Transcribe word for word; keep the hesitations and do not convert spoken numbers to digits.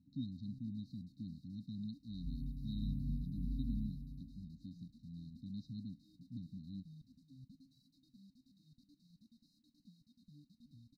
เกี่ยวฉันคือในส่วนเกี่ยวแต่ว่าตอนนี้เออมีอยู่ที่เป็นหลักอีกหนึ่งสี่สิบคะแนนตอนนี้ใช้แบบแบบไหน